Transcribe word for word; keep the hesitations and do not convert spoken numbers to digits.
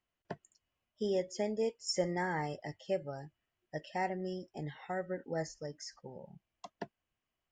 He attended Sinai Akiba Academy and Harvard-Westlake School.